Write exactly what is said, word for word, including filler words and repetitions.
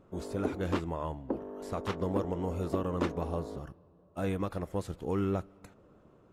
والسلاح جاهز معمر، ساعة الدمار ممنوع هزار، انا مش بهزر. اي مكنة في مصر تقولك